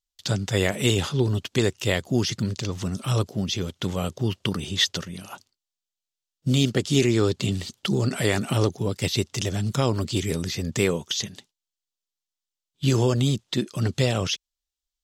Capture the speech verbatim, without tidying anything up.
Kustantaja ei halunnut pelkkää kuusikymmentäluvun alkuun sijoittuvaa kulttuurihistoriaa. Niinpä kirjoitin tuon ajan alkua käsittelevän kaunokirjallisen teoksen. Juho Niitty on pääosin